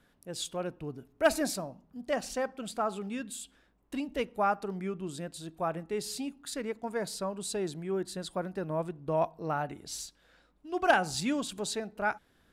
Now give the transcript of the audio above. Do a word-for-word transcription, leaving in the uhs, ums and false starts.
essa história toda. Presta atenção, Interceptor nos Estados Unidos, trinta e quatro mil duzentos e quarenta e cinco, que seria a conversão dos seis mil oitocentos e quarenta e nove dólares. No Brasil, se você entrar